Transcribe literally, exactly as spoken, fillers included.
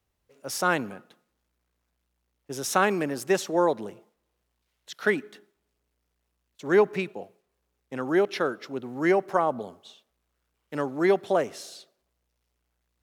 assignment. His assignment is this worldly. It's Crete. It's real people in a real church with real problems in a real place.